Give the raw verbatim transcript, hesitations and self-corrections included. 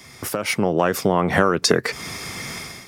professional lifelong heretic.